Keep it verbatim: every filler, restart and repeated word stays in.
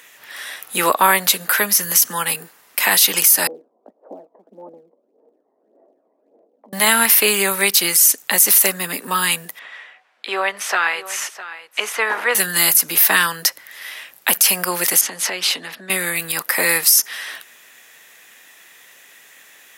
You were orange and crimson this morning, casually so. Now I feel your ridges as if they mimic mine. Your insides. Is there a rhythm there to be found? I tingle with the sensation of mirroring your curves.